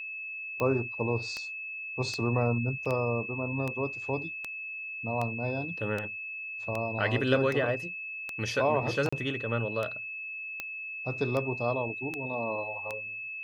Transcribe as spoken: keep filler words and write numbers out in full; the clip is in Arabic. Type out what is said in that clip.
طيب خلاص. بص، بما ان انت بما ان انا دلوقتي فاضي نوعا ما يعني، تمام. فانا اجيب اللاب هجيلك واجي دلوقتي. عادي. مش اه، مش هات لازم تجيلي كمان والله. هات اللاب وتعالى على طول، وانا